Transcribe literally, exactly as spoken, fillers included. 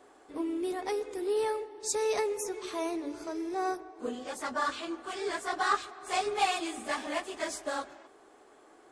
أمي رأيت اليوم شيئا سبحان الخلاق، كل صباح كل صباح سلمى للزهرة تشتاق.